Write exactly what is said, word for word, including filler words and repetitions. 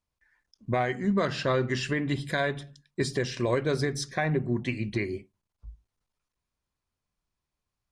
Bei Überschallgeschwindigkeit ist der Schleudersitz keine gute Idee.